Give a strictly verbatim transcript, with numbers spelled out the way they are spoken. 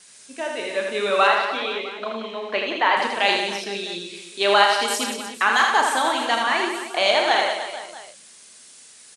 Brincadeira, viu? Eu acho que não, não tem idade pra isso e, e eu acho que se, a natação, ainda mais ela,